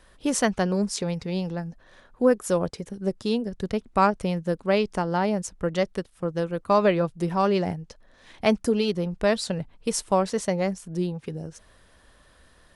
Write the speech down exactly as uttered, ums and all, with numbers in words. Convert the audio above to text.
He sent a nuncio into England, who exhorted the king to take part in the great alliance projected for the recovery of the Holy Land, and to lead in person his forces against the infidels.